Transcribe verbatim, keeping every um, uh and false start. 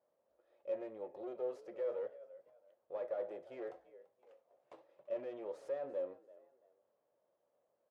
and then you'll glue those together like I did here, and then you'll sand them